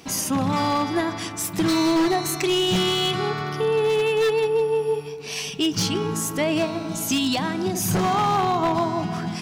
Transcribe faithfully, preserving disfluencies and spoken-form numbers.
Словно в струнах скрипки, и чистое сияние слов